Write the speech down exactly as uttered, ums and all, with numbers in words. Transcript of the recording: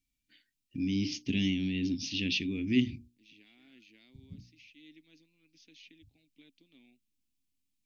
É meio estranho mesmo. Você já chegou a ver? Já, já eu assisti ele, mas eu não lembro se eu assisti ele completo, não.